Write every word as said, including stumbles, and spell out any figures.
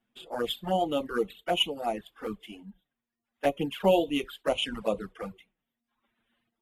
or a small number of specialized proteins that control the expression of other proteins.